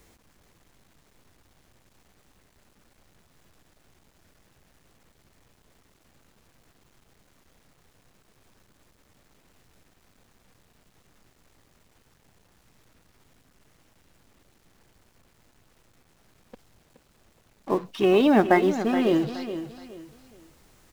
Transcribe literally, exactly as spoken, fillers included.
Ok, me parece